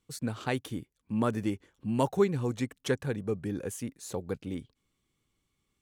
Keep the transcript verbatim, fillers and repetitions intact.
ꯍꯥꯎꯁꯅ ꯍꯥꯏꯈꯤ ꯃꯗꯨꯗꯤ ꯃꯈꯣꯏꯅ ꯍꯧꯖꯤꯛ ꯆꯠꯊꯔꯤꯕ ꯕꯤꯜ ꯑꯁꯤ ꯁꯧꯒꯠꯂꯤ꯫